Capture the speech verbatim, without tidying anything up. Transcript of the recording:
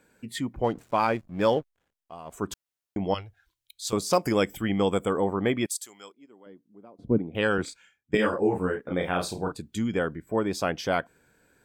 two point five mil uh, for twenty-one. So it's something like three mil that they're over. Maybe it's two mil. Either way, without splitting hairs, they are over it, and they have some work to do there before they sign Shaq.